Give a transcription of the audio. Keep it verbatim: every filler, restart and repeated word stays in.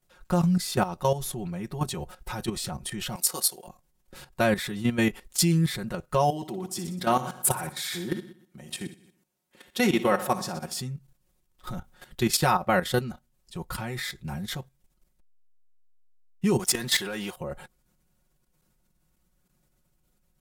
刚下高速没多久，他就想去上厕所，但是因为精神的高度紧张，暂时没去。这一段放下了心，哼，这下半身呢就开始难受。又坚持了一会儿，